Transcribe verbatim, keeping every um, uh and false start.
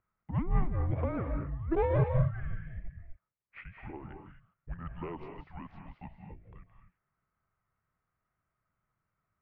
cried when at last the dress was unfolded.